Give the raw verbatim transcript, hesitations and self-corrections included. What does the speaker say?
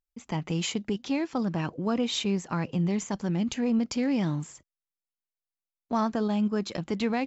is that they should be careful about what issues are in their supplementary materials. While the language of the directive